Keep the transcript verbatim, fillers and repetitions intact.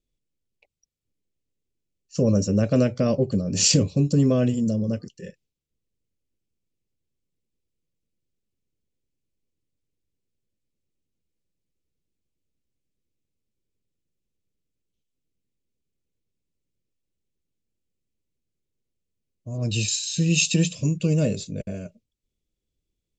そうなんですよ。なかなか奥なんですよ。本当に周りに何もなくて。ああ、自炊してる人本当にいないですね。